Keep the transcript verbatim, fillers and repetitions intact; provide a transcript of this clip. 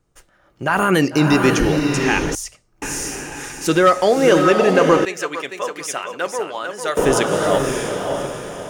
not on an individual task. So there are only a limited number of things that we can focus on. Number one is our physical health.